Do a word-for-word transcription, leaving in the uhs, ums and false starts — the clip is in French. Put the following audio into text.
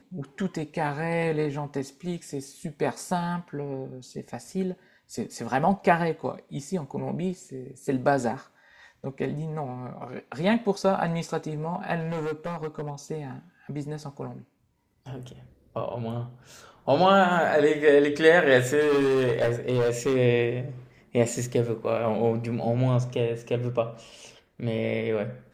où tout est carré, les gens t'expliquent, c'est super simple, c'est facile, c'est vraiment carré quoi. Ici en Colombie, c'est le bazar. Donc elle dit non, rien que pour ça, administrativement, elle ne veut pas recommencer un, un business en Colombie. Ok, oh, au moins, au moins elle, est, elle est claire et assez, et assez, et assez ce qu'elle veut quoi, au, du, au moins ce qu'elle ce qu'elle veut pas. Mais ouais.